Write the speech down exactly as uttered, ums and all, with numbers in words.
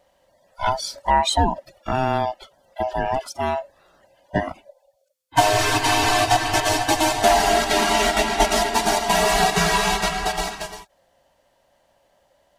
as a result. And until next time, bye.